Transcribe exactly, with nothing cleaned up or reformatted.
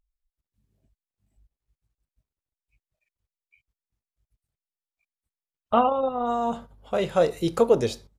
ああ、はいはい。いかがでした？